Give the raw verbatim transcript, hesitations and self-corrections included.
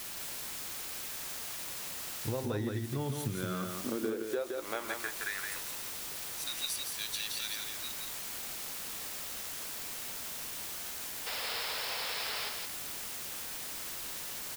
Vallahi, Vallahi ne olsun, olsun ya. ya. Öyle geldim memleketlere yemeğe. Sen nasılsın? Keyifler yanıyor.